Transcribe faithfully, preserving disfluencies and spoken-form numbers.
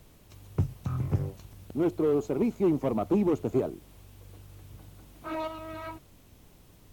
Nuestro servicio informativo especial.